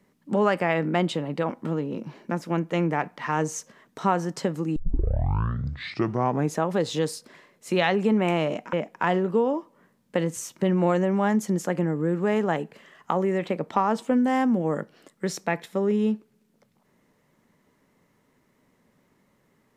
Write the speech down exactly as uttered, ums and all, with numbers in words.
well, like I mentioned, I don't really, that's one thing that has positively about myself. It's just, si alguien me algo, but it's been more than once, and it's like in a rude way, like I'll either take a pause from them or respectfully